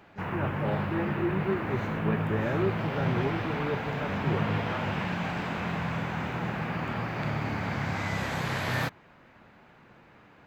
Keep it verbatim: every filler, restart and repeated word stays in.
Ja, Falklandinseln ist Wet-Whale zu seinen unberührten Naturbereichen.